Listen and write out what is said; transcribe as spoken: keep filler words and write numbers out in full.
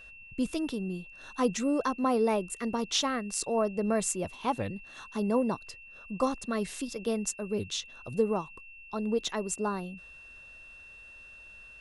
Bethinking me, I drew up my legs, and by chance, or the mercy of heaven, I know not, got my feet against a ridge of the rock on which I was lying.